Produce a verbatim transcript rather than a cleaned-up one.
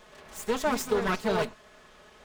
Still trying to steal my kill, like,